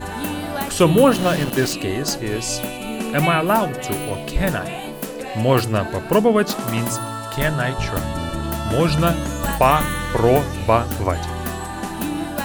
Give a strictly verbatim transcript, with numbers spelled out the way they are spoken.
So можно in this case is am I allowed to or can I? Можно попробовать means can I try? Можно попробовать.